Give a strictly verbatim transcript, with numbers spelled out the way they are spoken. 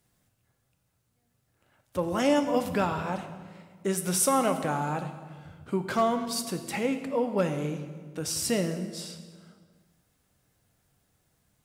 The Lamb of God is the Son of God who comes to take away the sins